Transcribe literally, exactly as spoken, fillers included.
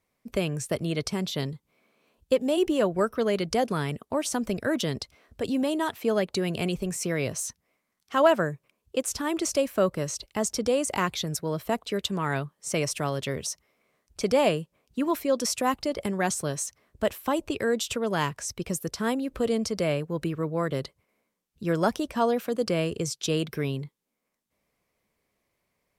things that need attention. It may be a work-related deadline or something urgent, but you may not feel like doing anything serious. However, it's time to stay focused, as today's actions will affect your tomorrow, say astrologers. Today, you will feel distracted and restless, but fight the urge to relax because the time you put in today will be rewarded. Your lucky color for the day is jade green.